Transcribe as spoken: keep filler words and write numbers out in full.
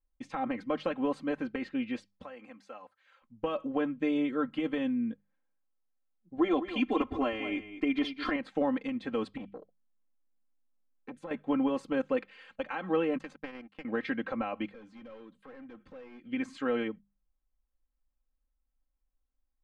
Tom Hanks, much like Will Smith is basically just playing himself. But when they are given real, real people, people to play, play, they just transform into those people. It's like when Will Smith, like, like I'm really anticipating King Richard to come out because, you know, for him to play Venus Australia